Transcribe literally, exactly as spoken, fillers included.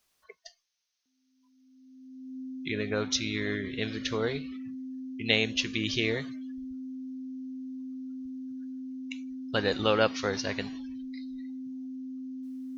You're gonna go to your inventory. Your name should be here. Let it load up for a second.